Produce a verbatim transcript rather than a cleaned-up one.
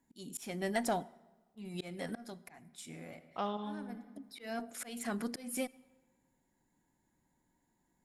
以前的那种语言的那种感觉，然后他哦，们就觉得非常不对劲，